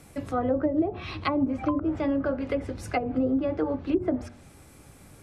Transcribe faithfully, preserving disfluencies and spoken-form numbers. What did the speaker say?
Follow कर ले। And जिसने भी चैनल को अभी तक सब्सक्राइब नहीं किया तो वो प्लीज़ सब्सक्राइब